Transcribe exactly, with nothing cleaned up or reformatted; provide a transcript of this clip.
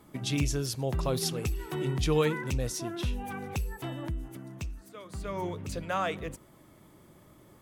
Jesus more closely. Enjoy the message. So, so tonight, it's